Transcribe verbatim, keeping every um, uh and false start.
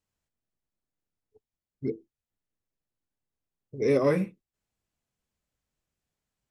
ال إيه آي.